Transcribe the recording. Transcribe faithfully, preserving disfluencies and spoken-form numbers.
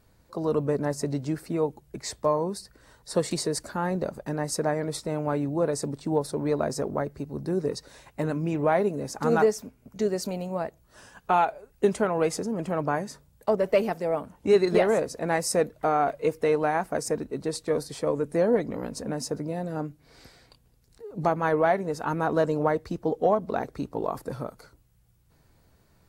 a little bit, and I said, did you feel exposed? So she says, kind of. And I said, I understand why you would. I said, but you also realize that white people do this. And me writing this, do I'm not... This, do this meaning what? Uh, internal racism, internal bias. Oh, that they have their own. Yeah, there yes. is. And I said, uh, if they laugh, I said, it, it just goes to show that they're ignorance. And I said, again, um, by my writing this, I'm not letting white people or black people off the hook.